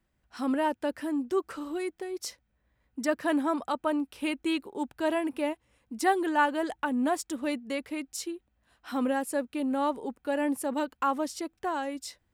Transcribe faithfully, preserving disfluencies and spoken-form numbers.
हमरा तखन दुख होइत अछि जखन हम अपन खेतीक उपकरणकेँ जंग लागल आ नष्ट होइत देखैत छी। हमरासभकेँ नव उपकरणसभक आवश्यकता अछि।